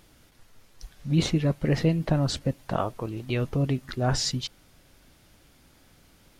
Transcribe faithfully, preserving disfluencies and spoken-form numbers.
Vi si rappresentano spettacoli di autori classici